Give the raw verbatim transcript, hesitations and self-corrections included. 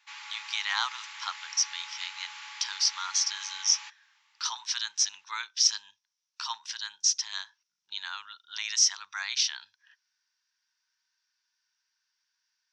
you get out of public speaking and Toastmasters is confidence in groups and confidence to, you know, lead a celebration.